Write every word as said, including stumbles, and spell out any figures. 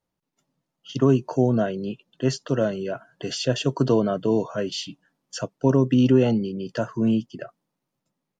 広い構内にレストランや列車食堂などを配し、札幌ビール園に似た雰囲気だ。